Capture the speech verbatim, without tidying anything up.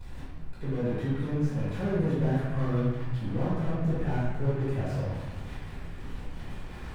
Commander Dukins had turned his back upon him to walk up the path toward the castle.